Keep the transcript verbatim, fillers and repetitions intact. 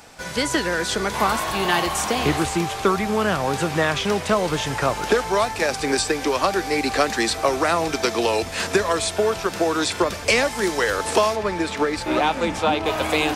visitors from across the United States. It received thirty-one hours of national television coverage. They're broadcasting this thing to one hundred eighty countries around the globe. There are sports reporters from everywhere following this race. The athletes like it, the fans